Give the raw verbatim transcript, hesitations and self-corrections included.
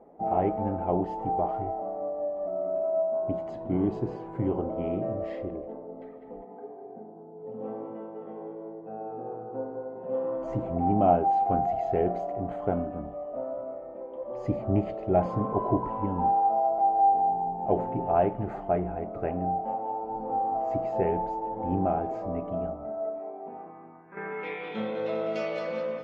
eigenen Haus die Wache. Nichts Böses führen je im Schild. Sich niemals von sich selbst entfremden, sich nicht lassen okkupieren, auf die eigene Freiheit drängen, sich selbst niemals negieren.